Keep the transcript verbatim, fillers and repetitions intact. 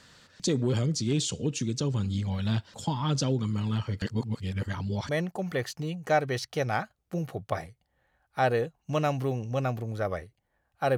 即係會喺自己所住嘅州份以外咧，跨州咁樣咧去計嗰個嘢去암호。मेन कमप्लेक्सनि garbage केना बुंफबबाय आरो मोनामब्रुं मोनामब्रुं जाबाय आरो